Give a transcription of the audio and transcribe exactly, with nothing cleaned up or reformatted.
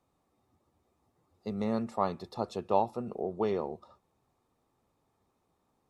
A man trying to touch a dolphin or whale